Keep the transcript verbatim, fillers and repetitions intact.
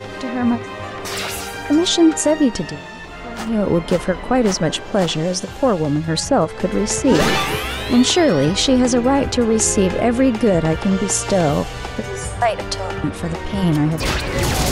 to her mother. Commissioned Zevi to do. I knew it would give her quite as much pleasure as the poor woman herself could receive. And surely she has a right to receive every good I can bestow, with slight atonement for the pain I have.